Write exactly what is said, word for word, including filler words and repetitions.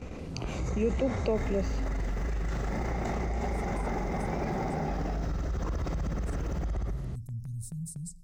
ютуб топлес.